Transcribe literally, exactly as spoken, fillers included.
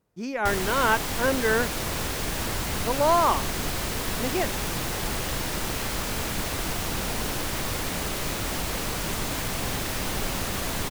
ye are not under the law. And again,